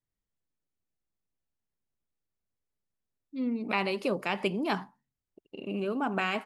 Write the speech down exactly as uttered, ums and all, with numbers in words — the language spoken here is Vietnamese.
Ừ, bà đấy kiểu cá tính nhở. Nếu mà bà ấy